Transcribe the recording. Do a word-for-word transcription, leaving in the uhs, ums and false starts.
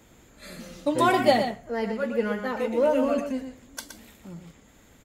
ഉമ്മ കൊടുക്ക.